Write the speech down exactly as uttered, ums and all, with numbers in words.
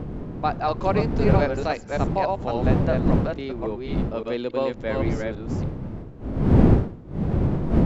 But according to the website, support for landed property will be available very, very soon.